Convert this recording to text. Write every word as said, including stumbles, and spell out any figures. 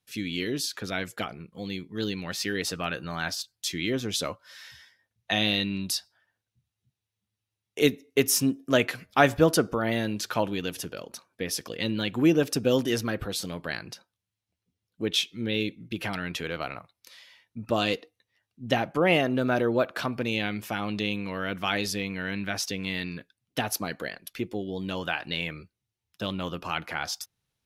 few years because I've gotten only really more serious about it in the last two years or so. And it it's like I've built a brand called We Live to Build, basically. And like We Live to Build is my personal brand, which may be counterintuitive. I don't know. But that brand, no matter what company I'm founding or advising or investing in, that's my brand. People will know that name. They'll know the podcast.